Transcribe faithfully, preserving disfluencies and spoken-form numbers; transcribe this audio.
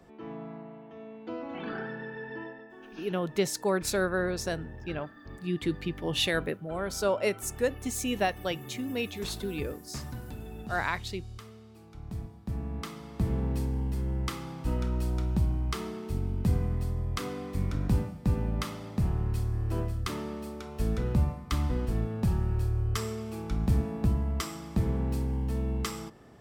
you know, Discord servers and, you know, YouTube people share a bit more. So it's good to see that like two major studios are actually